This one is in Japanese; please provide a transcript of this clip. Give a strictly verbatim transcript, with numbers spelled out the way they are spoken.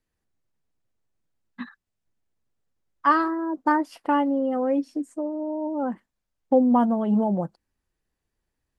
ああ、確かに美味しそう。ほんまの芋餅。